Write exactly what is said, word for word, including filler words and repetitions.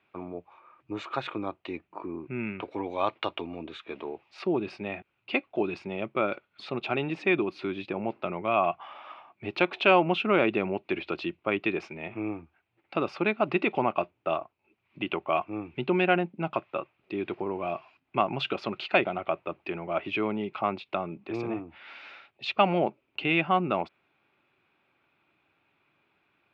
あの、もう難しくなっていくうん。ところがあったと思うんですけど。そうですね。結構ですね、やっぱそのチャレンジ制度を通じて思ったのが、めちゃくちゃ面白いアイデアを持ってる人たちいっぱいいてですね、うん。ただそれが出てこなかったりとか、うん。認められなかったっていうところが、まあ、もしくはその機会がなかったっていうのが非常に感じたんですよね。うん。しかも経営判断を